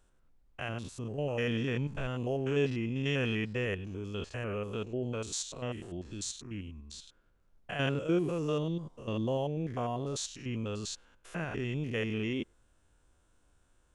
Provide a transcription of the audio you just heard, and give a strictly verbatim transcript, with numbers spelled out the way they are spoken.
As the violin man already nearly dead with the terror that almost stifled his screams. And over them, a long bar of streamers, flapping gaily.